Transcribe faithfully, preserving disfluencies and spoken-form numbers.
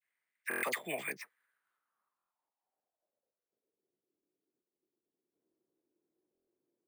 C'est pas trop, en fait.